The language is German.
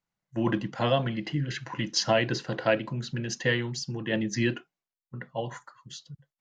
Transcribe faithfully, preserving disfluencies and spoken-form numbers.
wurde die paramilitärische Polizei des Verteidigungsministeriums modernisiert und aufgerüstet.